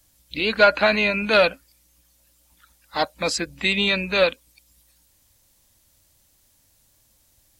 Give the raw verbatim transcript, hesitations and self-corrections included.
એ ગાથાની અંદર આત્મસિદ્ધિની અંદર